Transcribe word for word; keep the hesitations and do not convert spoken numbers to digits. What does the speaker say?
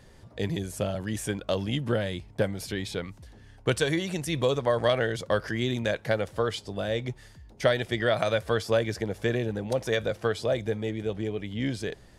in his uh, recent Libre demonstration. But so here you can see both of our runners are creating that kind of first leg, trying to figure out how that first leg is going to fit in. And then once they have that first leg, then maybe they'll be able to use it